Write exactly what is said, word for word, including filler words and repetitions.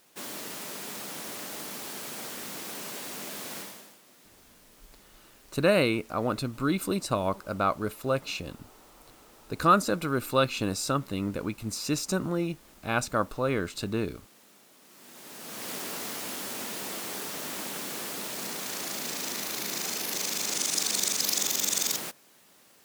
Today, I want to briefly talk about reflection. The concept of reflection is something that we consistently ask our players to do.